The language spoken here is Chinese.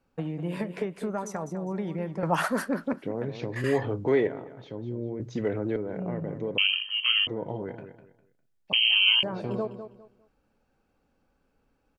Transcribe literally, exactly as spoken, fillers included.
雨你也可以住到小木屋里面，对吧？主要是小木屋很贵啊，小木屋基本上就在二百多多澳元。这样一栋